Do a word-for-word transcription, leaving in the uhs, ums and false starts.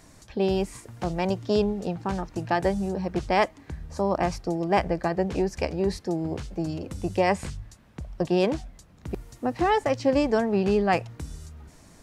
place a mannequin in front of the garden eel habitat so as to let the garden eels get used to the, the guests again. My parents actually don't really like